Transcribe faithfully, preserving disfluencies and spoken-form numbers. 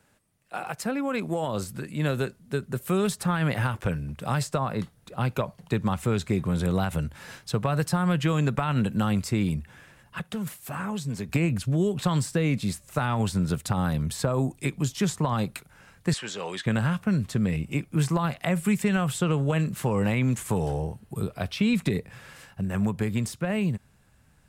I tell you what it was, that, you know, the, the, the first time it happened, I started, I got did my first gig when I was eleven. So by the time I joined the band at nineteen, I'd done thousands of gigs, walked on stages thousands of times. So it was just like, this was always going to happen to me. It was like everything I've sort of went for and aimed for, achieved it. And then we're big in Spain.